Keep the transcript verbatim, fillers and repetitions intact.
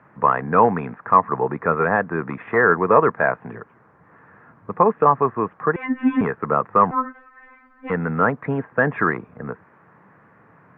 by no means comfortable because it had to be shared with other passengers. The post office was pretty genius about some. In the nineteenth century, in the